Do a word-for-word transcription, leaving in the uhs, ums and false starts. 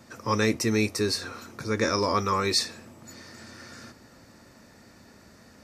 on eighty meters because I get a lot of noise.